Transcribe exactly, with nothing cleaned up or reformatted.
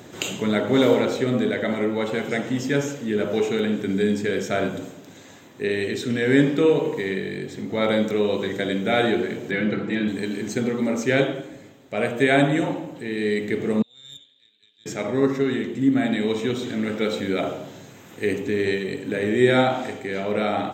con la colaboración de la Cámara Uruguaya de Franquicias y el apoyo de la Intendencia de Salto. Eh, es un evento que se encuadra dentro del calendario de, de eventos que tiene el, el centro comercial para este año, eh, que promueve el desarrollo y el clima de negocios en nuestra ciudad. Este, la idea es que ahora